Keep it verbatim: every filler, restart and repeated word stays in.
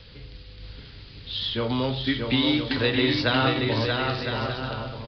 Sur mon pupitre, les arbres, les arbres.